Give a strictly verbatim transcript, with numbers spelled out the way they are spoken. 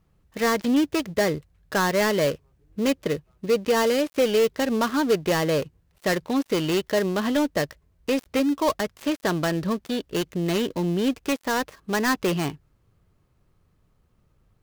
राजनीतिक दल, कार्यालय, मित्र, विद्यालय से लेकर महाविद्यालय, सड़कों से लेकर महलों तक इस दिन को अच्छे संबंधों की एक नई उम्मीद के साथ मनाते हैं।